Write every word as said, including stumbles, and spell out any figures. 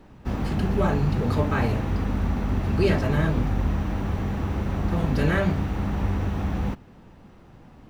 ทุกวันที่ผมเข้าไปอ่ะผมก็อยากจะนั่งถ้าผมจะนั่ง